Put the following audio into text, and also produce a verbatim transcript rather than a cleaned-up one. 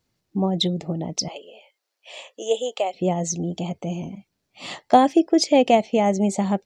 موجود ہونا چاہیے۔ یہی کیفی اعظمی کہتے ہیں۔ کافی کچھ ہے کیفی اعظمی صاحب